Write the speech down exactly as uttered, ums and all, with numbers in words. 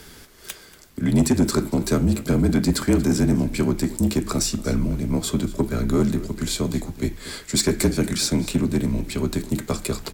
L'unité de traitement thermique permet de détruire des éléments pyrotechniques et principalement les morceaux de propergol des propulseurs découpés, jusqu'à quatre virgule cinq kilos d'éléments pyrotechniques par carton.